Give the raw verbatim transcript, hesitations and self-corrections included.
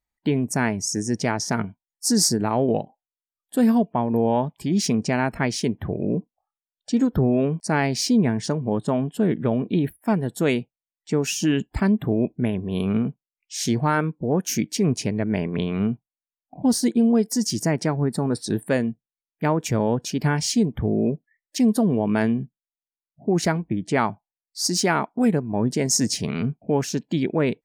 钉在十字架上，致死老我。最后保罗提醒加拉太信徒，基督徒在信仰生活中最容易犯的罪，就是贪图美名，喜欢博取敬虔的美名，或是因为自己在教会中的职分，要求其他信徒敬重我们，互相比较，私下为了某一件事情或是地位